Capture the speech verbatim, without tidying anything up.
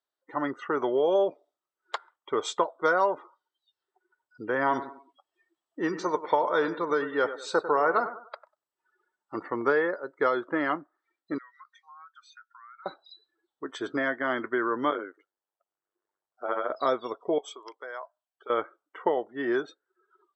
coming through the wall to a stop valve, and down into the pot, into the uh, separator, and from there it goes down into a much larger separator, which is now going to be removed. Uh, over the course of about uh, twelve years,